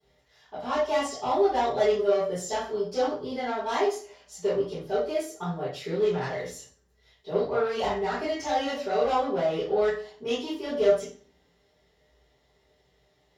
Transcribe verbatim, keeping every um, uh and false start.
A podcast all about letting go of the stuff we don't need in our lives so that we can focus on what truly matters. Don't worry, I'm not going to tell you to throw it all away or make you feel guilty.